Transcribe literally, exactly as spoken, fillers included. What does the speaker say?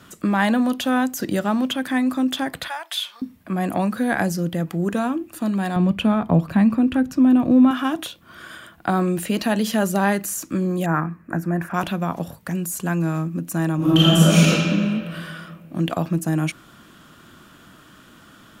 meine Mutter zu ihrer Mutter keinen Kontakt hat. Mein Onkel, also der Bruder von meiner Mutter, auch keinen Kontakt zu meiner Oma hat. Ähm, väterlicherseits, mh, ja, also mein Vater war auch ganz lange mit seiner Mutter zerstritten und auch mit seiner